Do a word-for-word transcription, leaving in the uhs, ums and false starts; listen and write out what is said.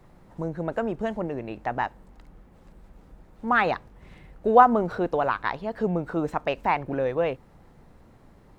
มึงคือมันก็มีเพื่อนคนอื่นอีกแต่แบบไม่อ่ะกูว่ามึงคือตัวหลักอ่ะเฮียคือมึงคือสเปคแฟนกูเลยเว้ย